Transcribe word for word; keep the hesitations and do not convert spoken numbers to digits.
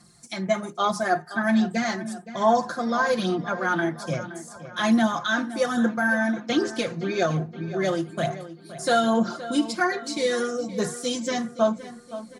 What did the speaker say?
And then we also have current events all colliding around our kids. I know I'm feeling the burn. Things get real really quick. So we turn to the season